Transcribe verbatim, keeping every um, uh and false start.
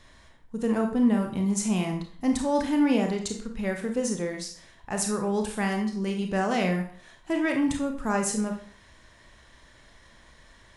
with an open note in his hand, and told Henrietta to prepare for visitors, as her old friend, Lady Bellair, had written to apprise him of